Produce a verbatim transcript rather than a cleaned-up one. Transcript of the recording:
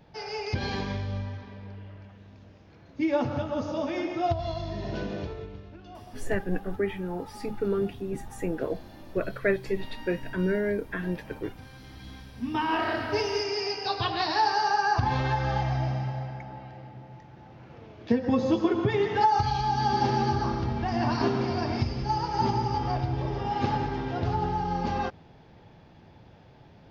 Seven original Super Monkeys single were accredited to both Amuro and the group.